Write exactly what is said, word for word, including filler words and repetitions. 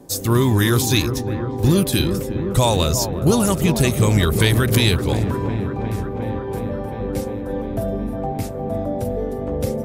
through rear seat, Bluetooth. Call us. We'll help you take home your favorite vehicle.